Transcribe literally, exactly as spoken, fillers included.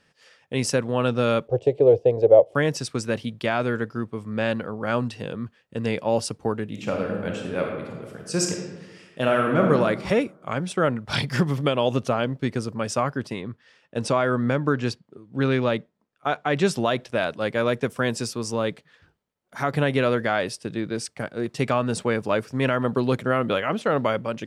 And he said one of the particular things about Francis was that he gathered a group of men around him and they all supported each other. Eventually that would become the Franciscan. And I remember like, hey, I'm surrounded by a group of men all the time because of my soccer team. And so I remember just really like, I, I just liked that. Like, I liked that Francis was like, how can I get other guys to do this, take on this way of life with me? And I remember looking around and be like, I'm surrounded by a bunch of